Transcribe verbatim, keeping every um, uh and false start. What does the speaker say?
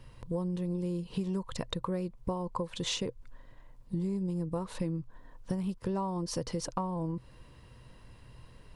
Wonderingly he looked at the great bulk of the ship looming above him, then he glanced at his arm.